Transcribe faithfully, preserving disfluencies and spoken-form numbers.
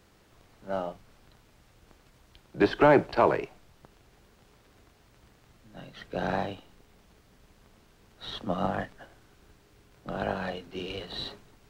No. Describe Tully. Nice guy. Smart. A lot of ideas.